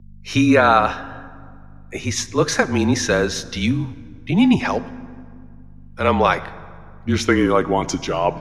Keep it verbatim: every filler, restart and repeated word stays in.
He, uh, he looks at me and he says, do you, do you need any help? And I'm like, you're just thinking he like wants a job?